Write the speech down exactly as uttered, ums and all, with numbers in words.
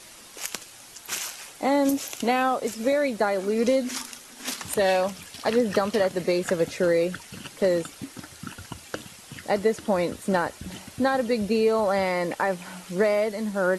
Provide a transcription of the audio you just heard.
And now it's very diluted, so I just dump it at the base of a tree, because at this point it's not not a big deal, and I've read and heard